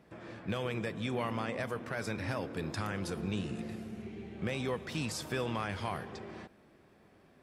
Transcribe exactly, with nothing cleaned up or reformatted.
knowing that you are my ever-present help in times of need. May your peace fill my heart,